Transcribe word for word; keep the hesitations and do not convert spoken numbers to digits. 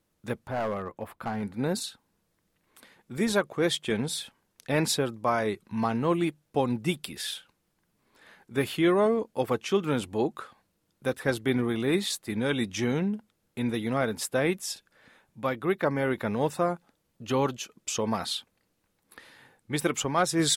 the power of kindness? These are questions answered by Manoli Pondikis, the hero of a children's book that has been released in early June in the United States by Greek-American author George Psomas. Mister Psomas is